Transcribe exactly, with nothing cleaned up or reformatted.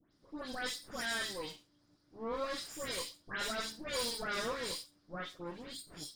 kumva cyane wowe se ababyeyi bawe bakora iki